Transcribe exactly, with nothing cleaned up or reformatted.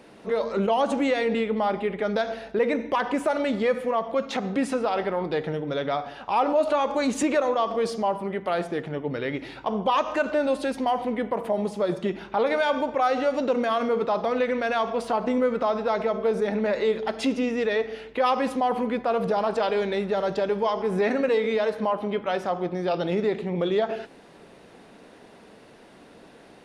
Loss भी है India के मार्केट के अंदर, लेकिन पाकिस्तान में ये फोन आपको छब्बीस हजार के राउंड देखने को मिलेगा। ऑलमोस्ट आपको इसी के राउंड आपको स्मार्टफोन की प्राइस देखने को मिलेगी। अब बात करते हैं दोस्तों स्मार्टफोन की परफॉर्मेंस वाइज की। हालांकि मैं आपको प्राइस जो है वो दरमियान में बताता हूं, लेकिन मैंने आपको स्टार्टिंग में बता दी ताकि आपके जहन में एक अच्छी चीज ही रहे कि आप स्मार्टफोन की तरफ जाना चाह रहे हो नहीं जाना चाह रहे हो, वो आपके जहन में रहेगी यार स्मार्टफोन की प्राइस आपको इतनी ज्यादा नहीं देखने को मिली है।